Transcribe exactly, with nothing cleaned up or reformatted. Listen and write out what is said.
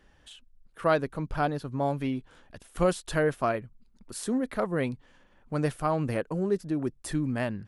cried the companions of Monvi, at first terrified, but soon recovering when they found they had only to do with two men.